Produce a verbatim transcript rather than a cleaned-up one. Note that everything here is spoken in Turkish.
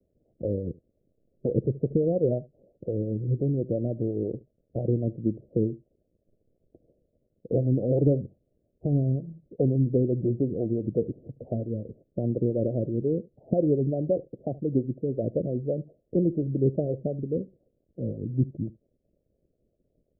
E, o öteki şey var ya, e, ne deniyordu ona, bu arena gibi bir şey. Onun orada ha, onun böyle gözü oluyor, bir de ışık her yer, ışıklandırıyorlar her yeri. Her yerinden de farklı gözüküyor zaten. O yüzden en ucuz bileti alsam bile e, gitmiyor.